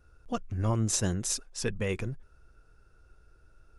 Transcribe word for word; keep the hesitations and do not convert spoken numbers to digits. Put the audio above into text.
"What nonsense," said Bacon.